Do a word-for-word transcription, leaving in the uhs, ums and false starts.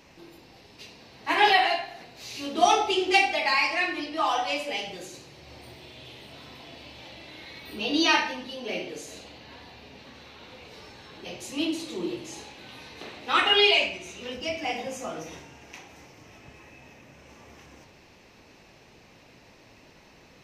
You don't think that the diagram will be always like this. Many are thinking like this. X means two x. Not only like this, you will get like this also.